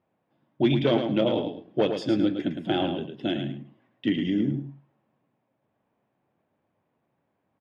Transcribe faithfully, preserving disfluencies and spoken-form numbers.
We don't know what's in the confounded thing. Do you?